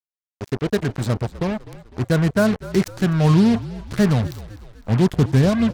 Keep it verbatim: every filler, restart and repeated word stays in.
c'est peut-être le plus important, est un métal extrêmement lourd, très dense. En d'autres termes,